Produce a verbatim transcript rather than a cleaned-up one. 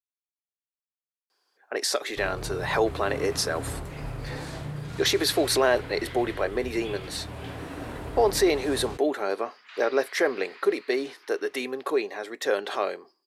and it sucks you down to the hell planet itself. Your ship is forced to land and it is boarded by many demons. Upon seeing who is on board, however, they are left trembling. Could it be that the Demon Queen has returned home?